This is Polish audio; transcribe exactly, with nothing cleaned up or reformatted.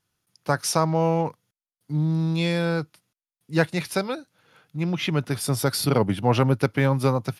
tak samo nie, jak nie chcemy, nie musimy tych sensexu robić. Możemy te pieniądze na te